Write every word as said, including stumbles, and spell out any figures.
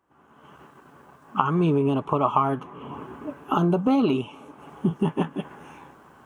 I'm even going to put a heart on the belly.